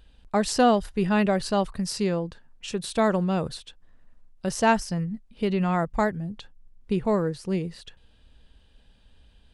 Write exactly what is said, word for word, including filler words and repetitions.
Our self behind our self concealed should startle most. Assassin hid in our apartment, be horrors least.